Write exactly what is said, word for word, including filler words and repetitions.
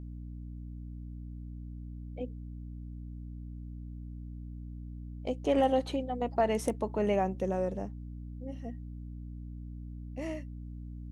Es, es que el arroz chino me parece poco elegante, la verdad.